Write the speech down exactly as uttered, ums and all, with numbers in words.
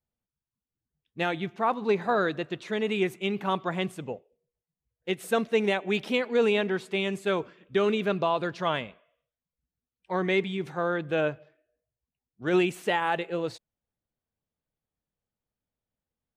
Now, you've probably heard that the Trinity is incomprehensible. It's something that we can't really understand, so don't even bother trying. Or maybe you've heard the really sad illustration